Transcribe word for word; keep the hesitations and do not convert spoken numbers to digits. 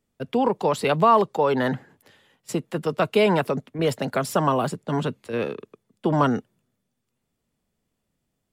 turkoosi ja valkoinen. Sitten tota, kengät on miesten kanssa samanlaiset tommoset tumman